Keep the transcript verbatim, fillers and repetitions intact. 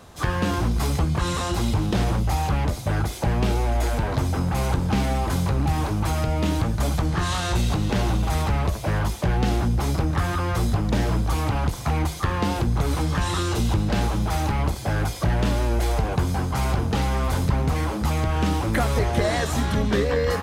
Catequese do medo.